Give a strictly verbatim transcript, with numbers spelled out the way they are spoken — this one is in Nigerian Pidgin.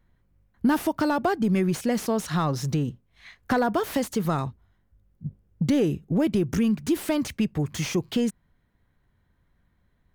Na for Calabar the Mary Slessor's house dey. Calabar Festival dey where they bring different people to showcase